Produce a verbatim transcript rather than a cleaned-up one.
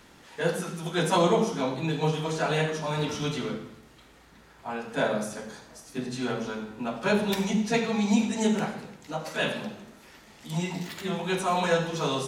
Ja w ogóle cały rok szukam innych możliwości, ale jakoś one nie przychodziły. Ale teraz, jak stwierdziłem, że na pewno niczego mi nigdy nie braknie. Na pewno. I, nie, i w ogóle cała moja dusza